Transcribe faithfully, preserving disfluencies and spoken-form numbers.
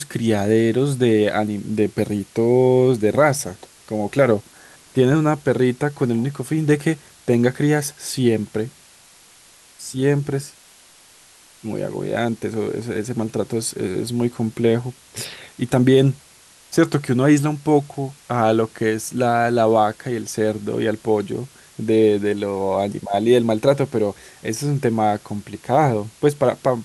criaderos de, ani- de perritos de raza. Como claro, tienen una perrita con el único fin de que tenga crías siempre. Siempre es muy agobiante. Eso- ese, ese maltrato es, es muy complejo. Y también, cierto que uno aísla un poco a lo que es la, la vaca y el cerdo y el pollo de, de lo animal y del maltrato, pero ese es un tema complicado. Pues para, pa-